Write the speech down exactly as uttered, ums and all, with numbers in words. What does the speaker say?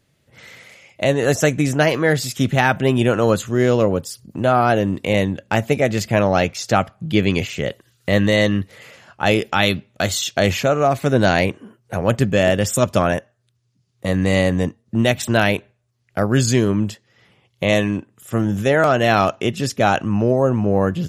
And it's like these nightmares just keep happening. You don't know what's real or what's not. And, and I think I just kind of like stopped giving a shit. And then I, I, I, sh- I shut it off for the night. I went to bed. I slept on it. And then the next night I resumed. And from there on out, it just got more and more just